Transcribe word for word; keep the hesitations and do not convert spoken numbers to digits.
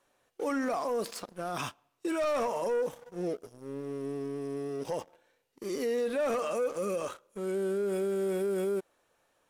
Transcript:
올라오서라 이러 이러